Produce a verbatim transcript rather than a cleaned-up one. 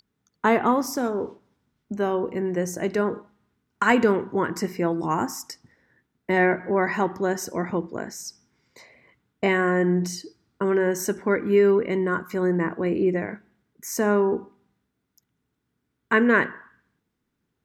I also, though, in this, I don't, I don't want to feel lost or, or helpless or hopeless. And I want to support you in not feeling that way either. So I'm not